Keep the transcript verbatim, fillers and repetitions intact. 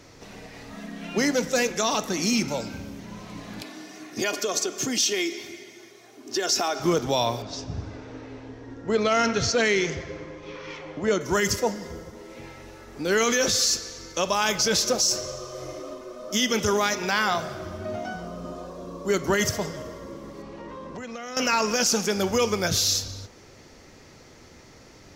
We even thank God for evil. He helped us to appreciate just how good it was. We learned to say we are grateful from the earliest of our existence, even to right now. We are grateful. We learned our lessons in the wilderness.